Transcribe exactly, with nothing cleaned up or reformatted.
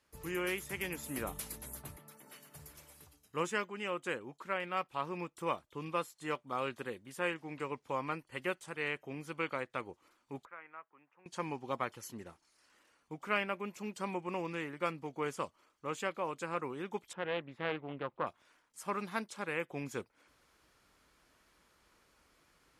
브이오에이 세계뉴스입니다. 러시아군이 어제 우크라이나 바흐무트와 돈바스 지역 마을들의 미사일 공격을 포함한 백여 차례의 공습을 가했다고 우크라이나 군 총참모부가 밝혔습니다. 우크라이나군 총참모부는 오늘 일간 보고에서 러시아가 어제 하루 일곱 차례의 미사일 공격과 서른한 차례의 공습,